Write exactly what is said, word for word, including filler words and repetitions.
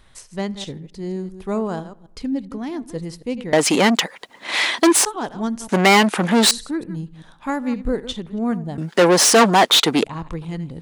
ventured to throw a timid glance at his figure as he entered, and saw at once the man from whose scrutiny Harvey Birch had warned them there was so much to be apprehended.